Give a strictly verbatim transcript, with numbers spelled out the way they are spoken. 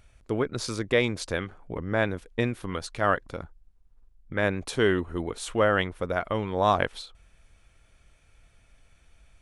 The witnesses against him were men of infamous character, men too who were swearing for their own lives.